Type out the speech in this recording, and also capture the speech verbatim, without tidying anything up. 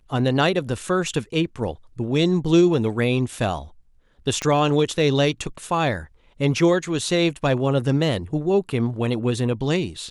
On the night of the first of April, the wind blew and the rain fell. The straw in which they lay took fire, and George was saved by one of the men, who woke him when it was in a blaze.